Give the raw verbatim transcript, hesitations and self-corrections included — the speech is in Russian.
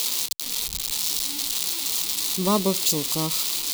баба в чулках